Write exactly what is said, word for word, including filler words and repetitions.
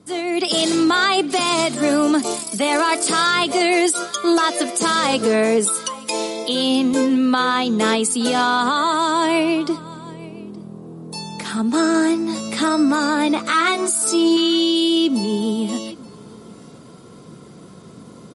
In my bedroom, there are tigers, lots of tigers, in my nice yard. Come on, come on and see me.